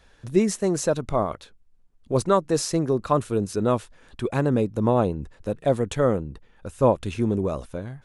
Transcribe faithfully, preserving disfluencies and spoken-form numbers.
These things set apart, was not this single confidence enough to animate the mind that ever turned a thought to human welfare?